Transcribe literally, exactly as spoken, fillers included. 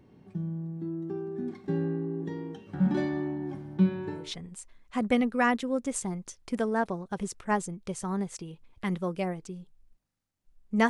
had been a gradual descent to the level of his present dishonesty and vulgarity. Nothing